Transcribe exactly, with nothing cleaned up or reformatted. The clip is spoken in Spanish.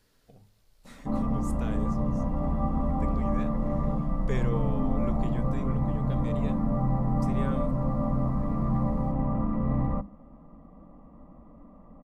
¿Cómo está eso? No tengo idea. Pero lo que yo te digo, lo que yo cambiaría sería